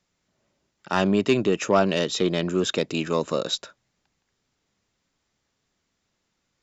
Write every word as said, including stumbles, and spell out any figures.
I am meeting Dequan at Saint andrew's Cathedral first.